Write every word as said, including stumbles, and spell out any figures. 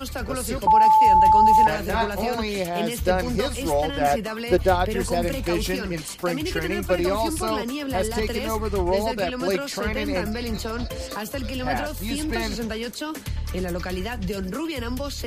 Obstáculos fijo por accidente condiciona la circulación en este punto es transitable, pero con precaución. También hay que tener precaución por la niebla en la tres, desde el kilómetro setenta en Belinchón hasta el kilómetro ciento sesenta y ocho en la localidad de Honrubia, en ambos